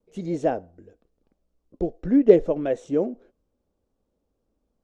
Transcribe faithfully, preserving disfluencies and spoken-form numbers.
utilisables. Pour plus d'informations,